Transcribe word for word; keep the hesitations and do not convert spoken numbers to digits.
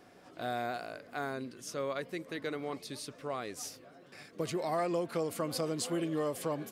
Uh, and so I think they're going to want to surprise. But you are a local from southern Sweden. You are from